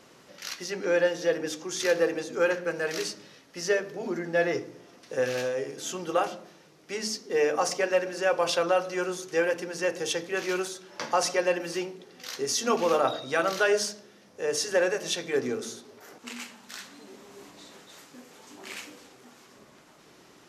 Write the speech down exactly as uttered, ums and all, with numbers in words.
Bizim öğrencilerimiz, kursiyerlerimiz, öğretmenlerimiz bize bu ürünleri e, sundular. Biz e, askerlerimize başarılar diliyoruz, devletimize teşekkür ediyoruz. Askerlerimizin e, Sinop olarak yanındayız. E, sizlere de teşekkür ediyoruz.